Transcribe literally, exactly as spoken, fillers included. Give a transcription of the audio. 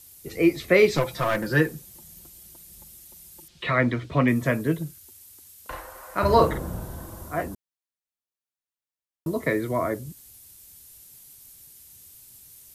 It's, it's face-off time, is it? Kind of pun intended. Have a look. I, look at it is what I...